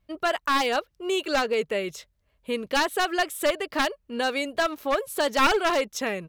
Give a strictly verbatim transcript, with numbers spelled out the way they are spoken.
पर आयब नीक लगैत अछि। हिनका सभ लग सदिखन नवीनतम फोन सजाओल रहैत छनि।